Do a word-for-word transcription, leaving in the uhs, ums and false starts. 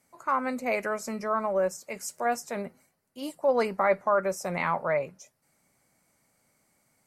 Commentators and journalists expressed an equally bipartisan outrage.